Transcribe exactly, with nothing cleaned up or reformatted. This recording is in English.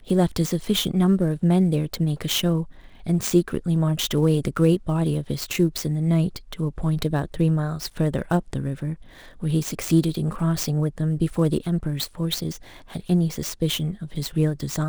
He left a sufficient number of men there to make a show, and secretly marched away the great body of his troops in the night to a point about three miles further up the river, where he succeeded in crossing with them before the emperor's forces had any suspicion of his real design.